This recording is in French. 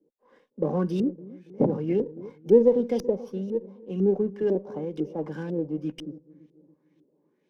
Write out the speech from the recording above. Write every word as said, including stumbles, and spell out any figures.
Brandi, furieux, déshérita sa fille et mourut peu après de chagrin et de dépit.